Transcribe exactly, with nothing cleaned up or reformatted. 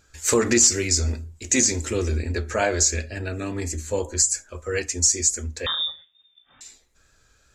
For this reason, it is included in the privacy and anonymity-focused operating system table.